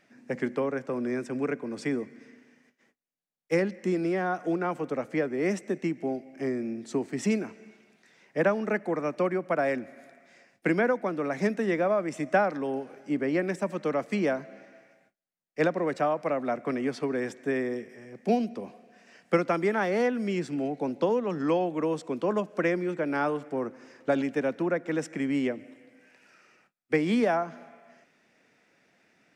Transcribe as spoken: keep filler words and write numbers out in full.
escritor estadounidense muy reconocido. Él tenía una fotografía de este tipo en su oficina. Era un recordatorio para él. Primero, cuando la gente llegaba a visitarlo y veían esta fotografía, él aprovechaba para hablar con ellos sobre este punto. Pero también a él mismo, con todos los logros, con todos los premios ganados por la literatura que él escribía, veía